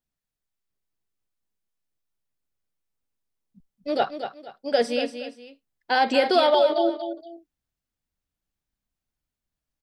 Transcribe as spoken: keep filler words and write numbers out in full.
Enggak, enggak sih. Eh, dia tuh awalnya